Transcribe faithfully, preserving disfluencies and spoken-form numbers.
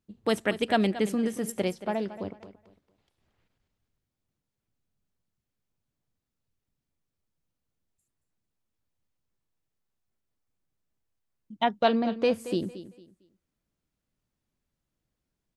Pues prácticamente es un desestrés para el cuerpo. Actualmente sí.